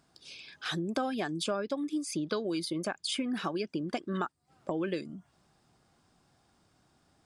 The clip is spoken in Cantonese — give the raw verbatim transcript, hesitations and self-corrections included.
很多人在冬天時都會選擇穿厚一點的襪保暖